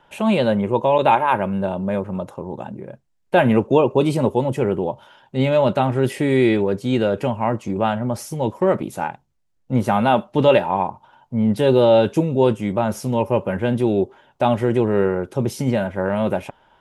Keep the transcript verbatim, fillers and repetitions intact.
剩下的你说高楼大厦什么的，没有什么特殊感觉。但是你说国国际性的活动确实多，因为我当时去，我记得正好举办什么斯诺克比赛，你想那不得了啊，你这个中国举办斯诺克本身就当时就是特别新鲜的事儿，然后在